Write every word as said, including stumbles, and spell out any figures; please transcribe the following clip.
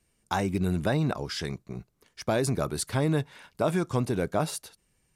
eigenen Wein ausschenken. Speisen gab es keine, dafür konnte der Gast